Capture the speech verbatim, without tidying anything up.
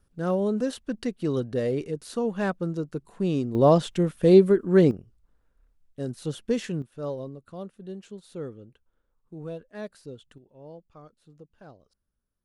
Now on this particular day it so happened that the queen lost her favorite ring, and suspicion fell on the confidential servant who had access to all parts of the palace.